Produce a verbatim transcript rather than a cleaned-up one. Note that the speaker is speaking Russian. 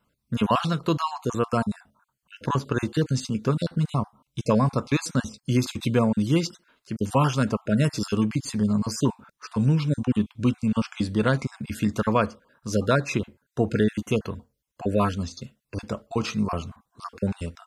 Неважно, кто дал это задание. Вопрос приоритетности никто не отменял. И талант, ответственность, если у тебя он есть, тебе важно это понять и зарубить себе на носу, что нужно будет быть немножко избирательным и фильтровать задачи по приоритету, по важности. Это очень важно. Запомни это.